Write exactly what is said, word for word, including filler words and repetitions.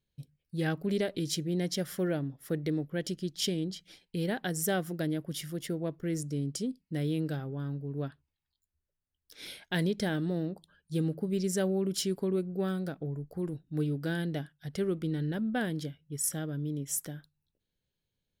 Yakulira ekibiina kya Forum for Democratic Change era azze avuganya ku kifo ky'obwa pulezidenti naye ng'awangulwa. Anita Among ye mukubiriza w'olukiiko lw'eggwanga olukulu mu Uganda ate Robinah Nabbanja ye Ssaabaminisita.